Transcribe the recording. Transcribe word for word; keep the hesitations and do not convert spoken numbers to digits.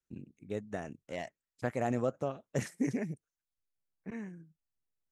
جدا يعني. فاكر هاني بطة؟